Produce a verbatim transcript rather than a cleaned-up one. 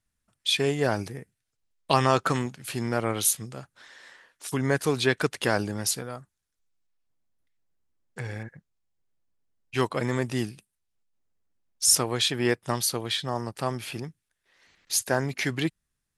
Şey geldi. Ana akım filmler arasında. Full Metal Jacket geldi mesela. Ee, yok, anime değil. Savaşı, Vietnam Savaşı'nı anlatan bir film. Stanley Kubrick